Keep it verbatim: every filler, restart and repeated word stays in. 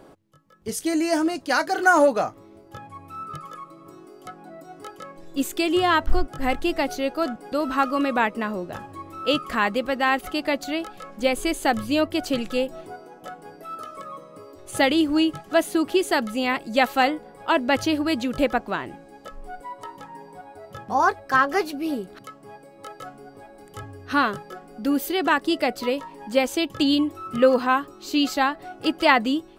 इसके लिए हमें क्या करना होगा? इसके लिए आपको घर के कचरे को दो भागों में बांटना होगा। एक खाद्य पदार्थ के कचरे जैसे सब्जियों के छिलके, सड़ी हुई व सूखी सब्जियां या फल और बचे हुए जूठे पकवान। और कागज भी। हाँ, दूसरे बाकी कचरे जैसे टीन, लोहा, शीशा इत्यादि